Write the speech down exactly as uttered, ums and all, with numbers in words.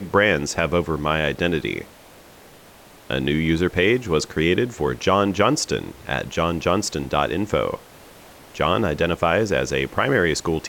brands have over my identity. A new user page was created for John Johnston at john johnston dot info. John identifies as a primary school